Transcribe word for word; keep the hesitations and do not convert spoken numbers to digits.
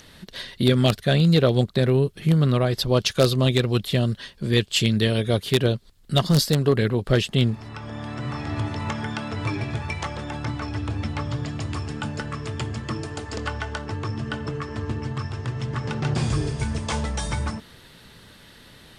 եւ մարդկային իրավունքներու Human Rights Watch կազմակերպության վերջին դեղեկագիրը նախանցում լուրերով փաշտին